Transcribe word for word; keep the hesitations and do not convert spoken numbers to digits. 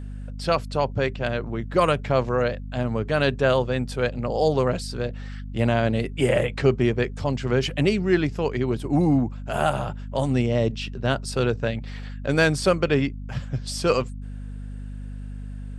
a tough topic. Uh, we've got to cover it, and we're going to delve into it and all the rest of it, you know, and it, yeah, it could be a bit controversial. And he really thought he was, ooh, ah, on the edge, that sort of thing. And then somebody sort of